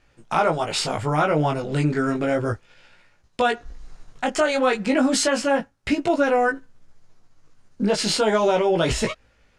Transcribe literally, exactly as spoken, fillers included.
I don't want to suffer. I don't want to linger and whatever. But I tell you what, you know who says that? People that aren't necessarily all that old, I think.